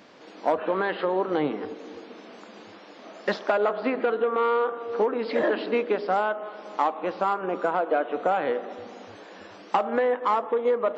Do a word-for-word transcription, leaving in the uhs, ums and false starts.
और तुम्हें शऊर नहीं है। इसका लफ्जी तर्जुमा थोड़ी सी तशरीह के साथ आपके सामने कहा जा चुका है। अब मैं आपको ये बता